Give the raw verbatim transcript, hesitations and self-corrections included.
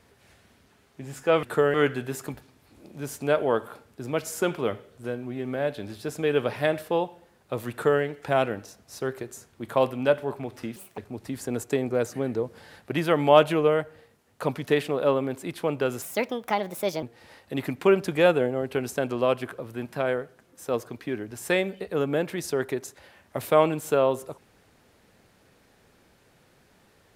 We discovered that this, this network is much simpler than we imagined. It's just made of a handful of recurring patterns, circuits. We call them network motifs, like motifs in a stained glass window. But these are modular computational elements. Each one does a certain kind of decision. And you can put them together in order to understand the logic of the entire cell's computer. The same elementary circuits are found in cells